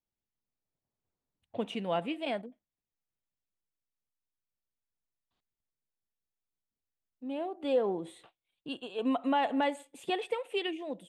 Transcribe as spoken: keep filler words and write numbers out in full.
Continuar vivendo. Meu Deus. E, e- ma- ma- mas, se eles têm um filho juntos?